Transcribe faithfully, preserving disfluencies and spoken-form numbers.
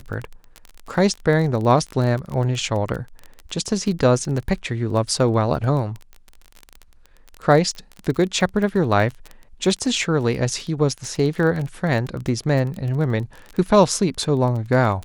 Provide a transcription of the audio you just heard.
shepherd, Christ bearing the lost lamb on his shoulder, just as he does in the picture you love so well at home. Christ, the good shepherd of your life, just as surely as he was the Savior and friend of these men and women who fell asleep so long ago.